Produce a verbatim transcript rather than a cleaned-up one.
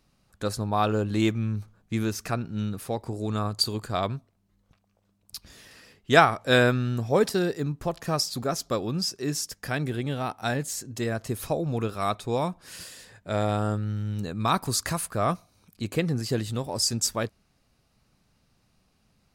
das normale Leben, wie wir es kannten, vor Corona zurückhaben. Ja, ähm, heute im Podcast zu Gast bei uns ist kein geringerer als der T V-Moderator ähm, Markus Kafka. Ihr kennt ihn sicherlich noch aus den zwei